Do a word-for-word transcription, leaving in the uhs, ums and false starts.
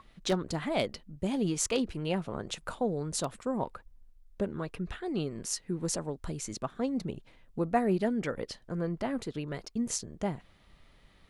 jumped ahead, barely escaping the avalanche of coal and soft rock. But my companions, who were several paces behind me, were buried under it and undoubtedly met instant death.